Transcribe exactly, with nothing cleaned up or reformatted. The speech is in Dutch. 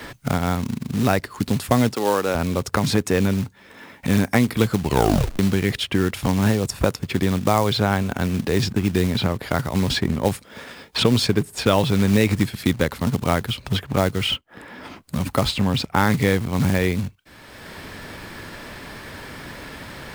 um, lijken goed ontvangen te worden. En dat kan zitten in een, in een enkele gebruik. Een bericht stuurt van, hé, hey, wat vet wat jullie aan het bouwen zijn. En deze drie dingen zou ik graag anders zien. Of soms zit het zelfs in de negatieve feedback van gebruikers. Want als gebruikers of customers aangeven van, hé, hey,